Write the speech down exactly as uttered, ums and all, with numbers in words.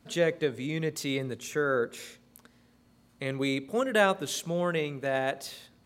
Subject of unity in the church, and we pointed out this morning that